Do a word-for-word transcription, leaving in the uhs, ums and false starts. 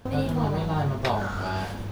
แล้วทำไมไม่ไลน์มาบอกว่า